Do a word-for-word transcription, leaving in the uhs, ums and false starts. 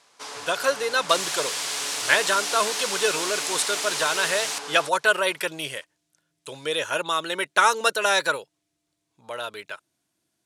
दखल देना बंद करो। मैं जानता हूँ कि मुझे रोलर कोस्टर पर जाना है या वाटर राइड करनी है। तुम मेरे हर मामले में टांग मत अड़ाया करो। बड़ा बेटा।